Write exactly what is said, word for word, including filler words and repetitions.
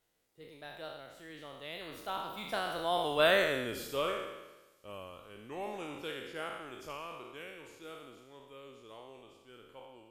picking back up in our series on Daniel. We stopped a few times along the way in this study. Uh, and normally we take a chapter at a time, but Daniel seven is one of those that I want to spend a couple of